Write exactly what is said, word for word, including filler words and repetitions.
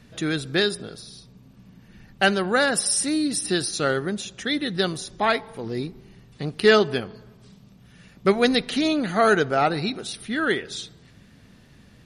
to his business. And the rest seized his servants, treated them spitefully, and killed them. But when the king heard about it, he was furious